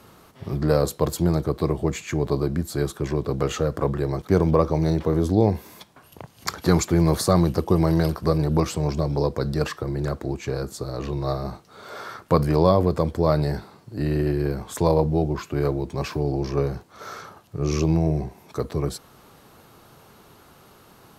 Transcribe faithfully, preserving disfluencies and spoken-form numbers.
Для спортсмена, который хочет чего-то добиться, я скажу, это большая проблема. Первым браком мне не повезло тем, что именно в самый такой момент, когда мне больше нужна была поддержка, меня, получается, жена подвела в этом плане. И слава богу, что я вот нашел уже жену, которая